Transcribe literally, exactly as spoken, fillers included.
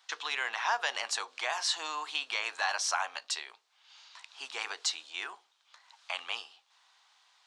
worship leader in heaven, and so guess who he gave that assignment to? He gave it to you and me.